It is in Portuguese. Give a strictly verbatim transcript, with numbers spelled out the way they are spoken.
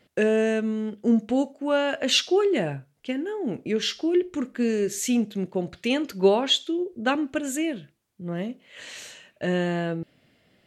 um, um pouco a, a escolha. Que é não, eu escolho porque sinto-me competente, gosto, dá-me prazer, não é? Uh,